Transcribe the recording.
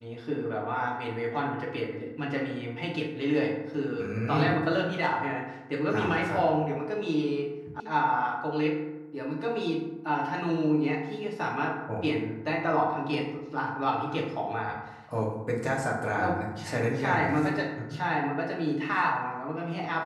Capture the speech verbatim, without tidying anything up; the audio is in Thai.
นี้คือแบบว่าเมนเวพอนมันจะเปลี่ยนมันจะมีให้เก็บเรื่อยๆคือตอนแรกมันก็เริ่มที่ดาบใช่ไหมเดี๋ยวมันก็มีไม้ทองเดี๋ยวมันก็มีอ่ากรงเล็บเดี๋ยวมันก็มีอ่าธนูเงี้ยที่สามารถเปลี่ยนได้ตลอดทั้งเกมระหว่างที่เก็บของมาโอ้เป็นเจ้าสัตราใช่ใช่มันก็จะใช่มันก็จะมีท่าออกมาแล้วมันก็มีให้อัพ